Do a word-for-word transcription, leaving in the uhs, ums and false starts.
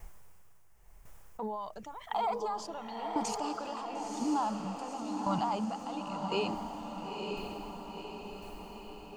هو طب احنا ادي عشرة مليون هتفتحي كل حاجة اكيد، مع كذا مليون هيتبقى لك قد ايه؟